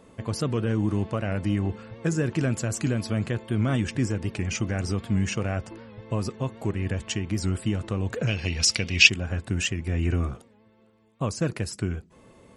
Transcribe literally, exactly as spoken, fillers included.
A Szabad Európa Rádió ezerkilencszázkilencvenkettő. május tizedikén sugárzott műsorát az akkor érettségiző fiatalok elhelyezkedési lehetőségeiről. A szerkesztő